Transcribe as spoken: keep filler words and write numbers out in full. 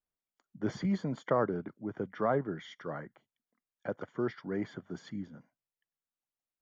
The season started with a drivers' strike at the first race of the season.